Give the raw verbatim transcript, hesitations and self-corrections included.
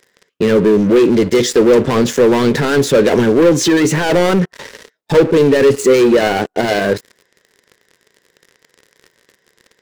You know, been waiting to ditch the Wilpons for a long time, so I got my World Series hat on, hoping that it's a uh, uh,